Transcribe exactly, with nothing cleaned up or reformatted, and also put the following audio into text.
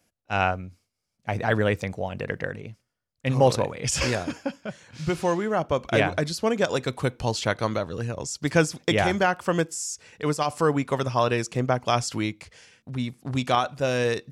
um, I, I really think Juan did her dirty in totally. multiple ways. Yeah. Before we wrap up, yeah. I, I just want to get like a quick pulse check on Beverly Hills because it yeah. came back from its, it was off for a week over the holidays, came back last week. We we got the